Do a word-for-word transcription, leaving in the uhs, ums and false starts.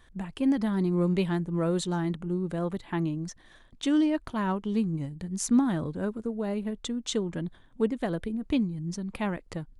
Back in the dining room behind the rose-lined blue velvet hangings, Julia Cloud lingered and smiled over the way her two children were developing opinions and character.